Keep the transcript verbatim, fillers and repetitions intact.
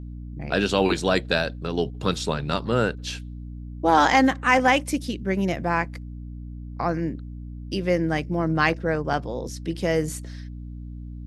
Right. I just always like that, that little punchline, not much. Well, and I like to keep bringing it back on even like more micro levels, because